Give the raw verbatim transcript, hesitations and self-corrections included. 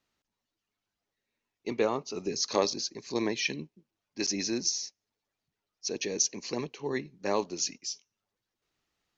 Imbalance of this causes inflammation diseases such as inflammatory bowel disease.